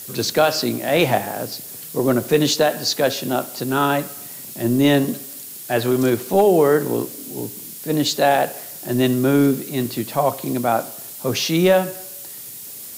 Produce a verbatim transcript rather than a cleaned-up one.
discussing Ahaz. We're going to finish that discussion up tonight, and then as we move forward, we'll, we'll finish that and then move into talking about Hoshea.